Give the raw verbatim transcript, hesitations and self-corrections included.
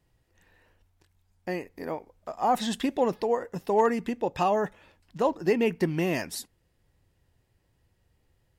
And, you know, officers, people in authority, people of power, they make demands.